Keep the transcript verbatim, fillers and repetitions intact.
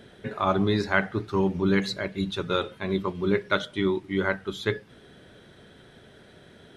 Armies had to throw bullets at each other, and if a bullet touched you, you had to sit